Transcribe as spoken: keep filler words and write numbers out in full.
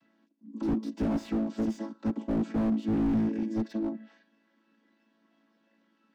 Donc, itération, c'est ça, t'apprends au fur et à mesure, exactement.